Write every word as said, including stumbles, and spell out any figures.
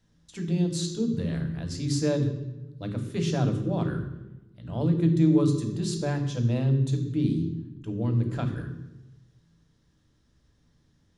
Mister Dan stood there, as he said, like a fish out of water, and all he could do was to dispatch a man to B to warn the cutter.